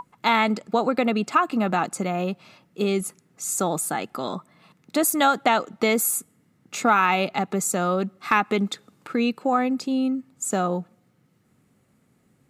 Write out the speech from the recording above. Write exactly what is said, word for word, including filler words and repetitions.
And what we're going to be talking about today is SoulCycle. Just note that this try episode happened pre-quarantine, so